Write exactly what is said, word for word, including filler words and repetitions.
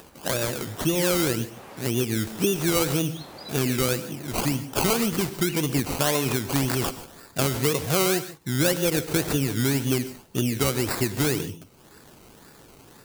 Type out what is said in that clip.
uh, joy and uh, with enthusiasm, and uh, she challenges people to be followers of Jesus as the whole red letter Christians movement endeavors to be.